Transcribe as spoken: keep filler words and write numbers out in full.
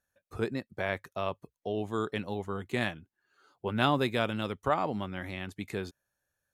putting it back up over and over again. Well, now they got another problem on their hands because